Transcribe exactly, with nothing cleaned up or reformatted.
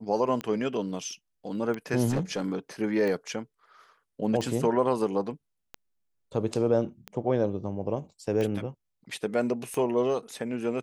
Valorant oynuyordu onlar. Onlara bir Hı test hı. yapacağım, böyle trivia yapacağım. Onun için Okey. sorular hazırladım. Tabii tabii ben çok oynarım zaten Valorant. Severim İşte de. işte ben de bu soruları senin üzerinde